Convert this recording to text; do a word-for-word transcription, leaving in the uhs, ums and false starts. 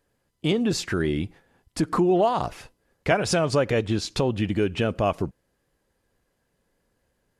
industry to cool off. Kind of sounds like I just told you to go jump off a